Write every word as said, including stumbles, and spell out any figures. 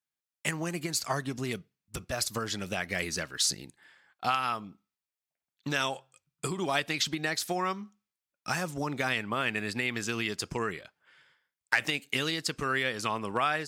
and went against arguably a, the best version of that guy he's ever seen. Um, now, who do I think should be next for him? I have one guy in mind, and his name is Ilia Topuria. I think Ilia Topuria is on the rise.